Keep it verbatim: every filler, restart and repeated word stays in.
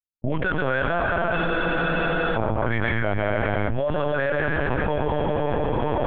ούτε το ένα, μόνο